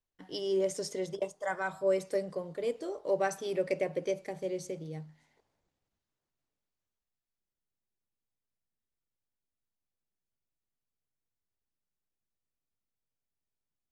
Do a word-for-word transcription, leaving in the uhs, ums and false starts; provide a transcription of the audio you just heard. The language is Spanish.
y estos tres días trabajo esto en concreto o vas y lo que te apetezca hacer ese día?